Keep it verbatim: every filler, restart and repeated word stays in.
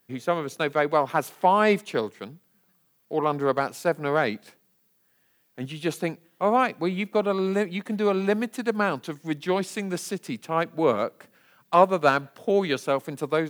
who some of us know very well, has five children, all under about seven or eight. And you just think, all right, well, you've got a li- you can do a limited amount of rejoicing the city type work other than pour yourself into those